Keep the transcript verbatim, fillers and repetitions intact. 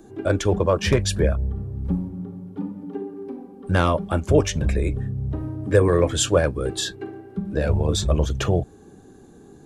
and talk about Shakespeare. Now, unfortunately, there were a lot of swear words. There was a lot of talk.